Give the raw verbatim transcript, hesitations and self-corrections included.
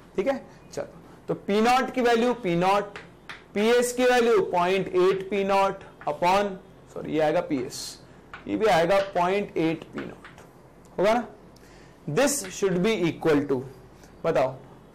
ठीक है, चलो तो पी नॉट की value P not, P S की value point eight P not upon, sorry ये आएगा पी एस, ये भी आएगा पॉइंट एट पी नॉट, होगा ना। This should be equal to, बताओ